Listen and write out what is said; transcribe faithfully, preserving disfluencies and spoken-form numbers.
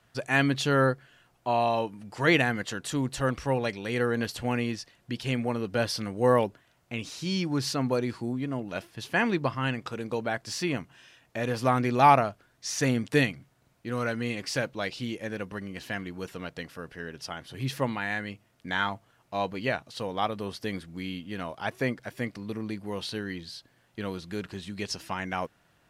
was an amateur, uh, great amateur too, turned pro like later in his twenties, became one of the best in the world. And he was somebody who, you know, left his family behind and couldn't go back to see him. Erislandy Lara, same thing. You know what I mean? Except, like, he ended up bringing his family with him, I think, for a period of time. So he's from Miami now. Uh, but, yeah, so a lot of those things we, you know, I think I think the Little League World Series, you know, is good because you get to find out